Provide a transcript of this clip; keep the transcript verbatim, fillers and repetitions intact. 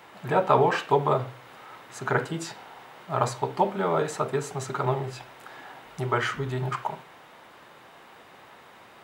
для того, чтобы сократить расход топлива и, соответственно, сэкономить небольшую денежку.